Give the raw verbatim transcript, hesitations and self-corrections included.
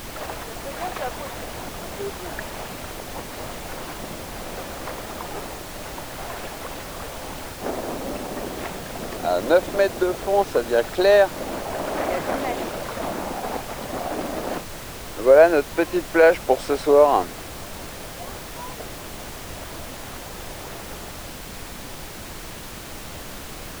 À neuf mètres de fond, ça devient clair. Voilà notre petite plage pour ce soir.